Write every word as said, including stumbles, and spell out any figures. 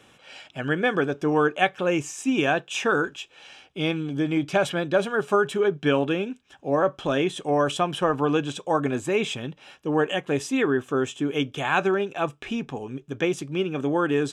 And remember that the word ecclesia, church, in the New Testament doesn't refer to a building or a place or some sort of religious organization. The word ecclesia refers to a gathering of people. The basic meaning of the word is